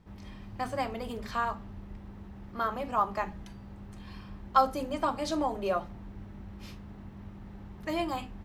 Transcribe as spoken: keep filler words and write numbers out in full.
นักแสดงไม่ได้กินข้าวมาไม่พร้อมกันเอาจริงนี่ซ้อมแค่ชั่วโมงเดียวได้ยังไง